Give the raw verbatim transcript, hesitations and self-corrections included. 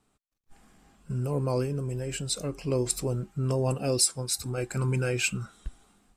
Normally, nominations are closed when no one else wants to make a nomination.